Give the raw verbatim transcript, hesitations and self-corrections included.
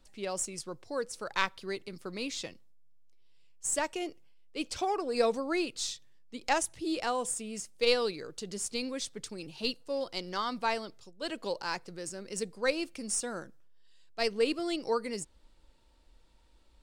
P L C's reports for accurate information. Second, they totally overreach. The S P L C's failure to distinguish between hateful and nonviolent political activism is a grave concern. By labeling organizations